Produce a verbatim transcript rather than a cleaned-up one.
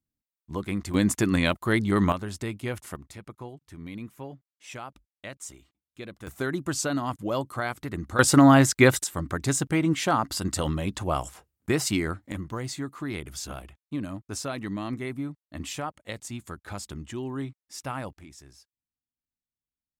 Looking to instantly upgrade your Mother's Day gift from typical to meaningful? Shop Etsy. Get up to thirty percent off well-crafted and personalized gifts from participating shops until May twelfth. This year, embrace your creative side. You know, the side your mom gave you. And shop Etsy for custom jewelry, style pieces,